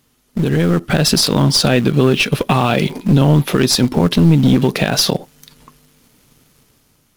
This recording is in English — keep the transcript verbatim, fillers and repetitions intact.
The river passes alongside the village of Eye, known for its important medieval castle.